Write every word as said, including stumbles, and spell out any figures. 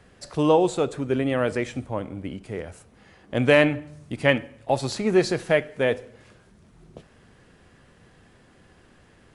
closer to the linearization point in the E K F. And then you can also see this effect that